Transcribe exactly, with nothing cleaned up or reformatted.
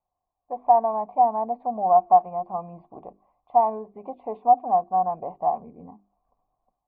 به سلامتی عملتون موفقیت آمیز بوده. چند روز دیگه چشماتون از منم بهتر میبینن.